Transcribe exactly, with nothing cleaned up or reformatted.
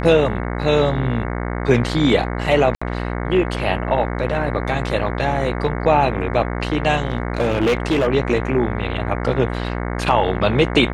เพิ่มเพิ่มพื้นที่อะให้เรายืดแขนออกไปได้แบบกางแขนออกได้กว้างๆหรือแบบที่นั่งเออเล็กที่เราเรียกเล็กรูมอย่างเงี้ยครับก็คือเข่ามันไม่ติด